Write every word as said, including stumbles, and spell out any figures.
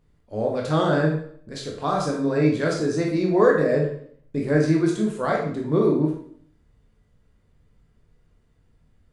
All the time, Mister Possum lay just as if he were dead, because he was too frightened to move.